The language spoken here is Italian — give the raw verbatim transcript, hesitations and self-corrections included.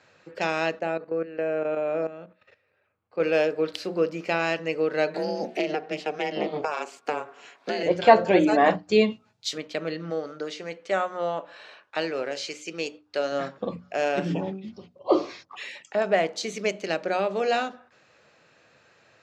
Bucata col col col sugo di carne, col ragù e la besciamella e basta. Noi E dentro che alla altro gli lasagna metti? ci mettiamo il mondo, ci mettiamo allora ci si mettono, eh, eh, vabbè, ci si mette la provola,